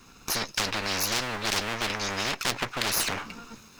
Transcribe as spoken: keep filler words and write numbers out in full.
Cette Indonésienne vit la Nouvelle-Guinée en population.